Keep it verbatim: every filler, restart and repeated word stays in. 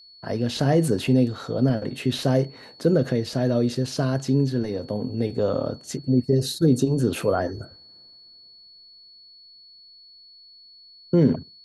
拿一个筛子去那个河那里去筛，真的可以筛到一些沙金之类的东，那个金那些碎金子出来的。嗯。